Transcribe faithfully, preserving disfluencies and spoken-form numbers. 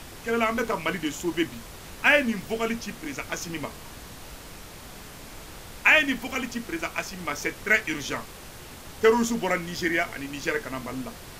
kɛlɛla an bɛ ka Mali de sauver bi a ye nin vocal ci président Assimi ma a ye nin vocal ci président Assimi ma c'est très urgent terroristes bɔra Nigeria ani Niger kana Mali la